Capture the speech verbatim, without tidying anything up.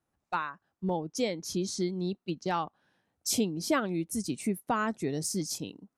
把某件其实你比较倾向于自己去发掘的事情